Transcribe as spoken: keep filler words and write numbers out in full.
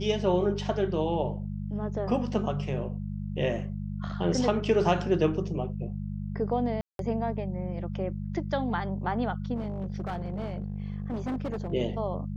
에서 오는 차들도 맞아요. 그거부터 막혀요. 예. 한 삼 킬로미터, 사 킬로미터 전부터 막혀요. 그거는 제 생각에는 이렇게 특정 많이, 많이 막히는 구간에는 한 이, 삼 킬로미터 전부터 예.